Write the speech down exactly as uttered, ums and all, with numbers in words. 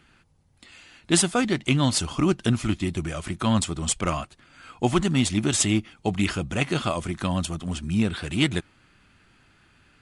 Dis 'n feit dat Engels 'n groot invloed het op die Afrikaans wat ons praat, of moet 'n mens liewer sê op die gebrekkige Afrikaans wat ons meer gereedelik